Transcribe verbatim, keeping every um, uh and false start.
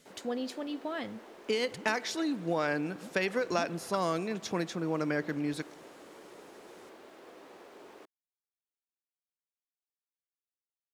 twenty twenty-one. It actually won Favorite Latin Song in twenty twenty-one American Music.